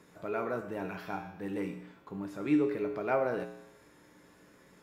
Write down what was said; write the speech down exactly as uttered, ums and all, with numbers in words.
palabras de alajá, de ley, como es sabido que la palabra de